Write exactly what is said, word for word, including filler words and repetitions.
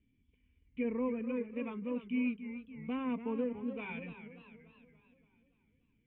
que Robert Lewandowski va a poder jugar.